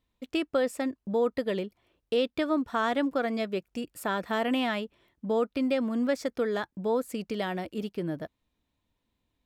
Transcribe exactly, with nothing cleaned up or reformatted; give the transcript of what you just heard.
Multi person ബോട്ടുകളിൽ, ഏറ്റവും ഭാരം കുറഞ്ഞ വ്യക്തി സാധാരണയായി ബോട്ടിന്റെ മുൻവശത്തുള്ള ബോ സീറ്റിലാണ് ഇരിക്കുന്നത്.